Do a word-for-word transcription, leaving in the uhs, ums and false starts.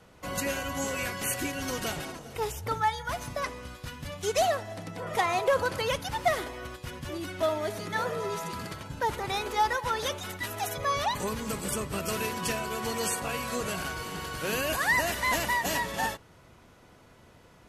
ジェルを焼きつけるのだ。かしこまりました。いでよ、火炎ロボット焼き豚。日本を火の海にし、バトレンジャーロボを焼き尽くしてしまえ。今度こそバトレンジャーロボの最後だ。